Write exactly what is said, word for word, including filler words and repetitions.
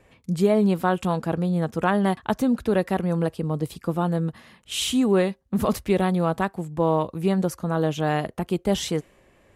dzielnie walczą o karmienie naturalne, a tym, które karmią mlekiem modyfikowanym, siły w odpieraniu ataków, bo wiem doskonale, że takie też się